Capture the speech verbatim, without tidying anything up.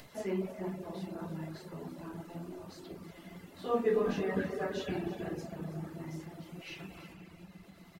Srdce prosím vás, jak spolu Pána v milosti. Služby Božie začne dnes pro nás najsvätejšie.